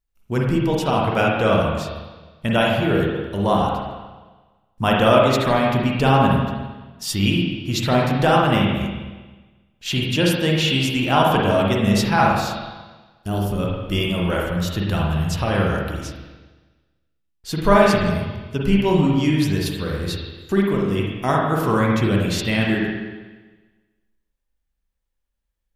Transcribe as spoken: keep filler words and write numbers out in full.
When people talk about dogs, and I hear it a lot, my dog is trying to be dominant. See, he's trying to dominate me. She just thinks she's the alpha dog in this house. Alpha being a reference to dominance hierarchies. Surprisingly, the people who use this phrase frequently aren't referring to any standard